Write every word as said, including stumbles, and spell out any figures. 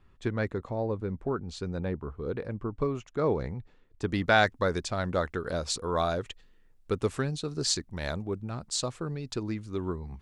to make a call of importance in the neighborhood and proposed going, to be back by the time Doctor S arrived, but the friends of the sick man would not suffer me to leave the room.